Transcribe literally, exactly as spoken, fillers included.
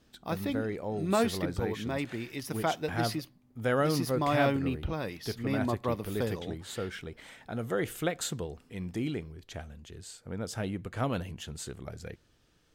I think very old most important maybe is the fact that this is their own this is my only place, me and my brother politically, Phil. socially, and are very flexible in dealing with challenges. I mean, that's how you become an ancient civilization.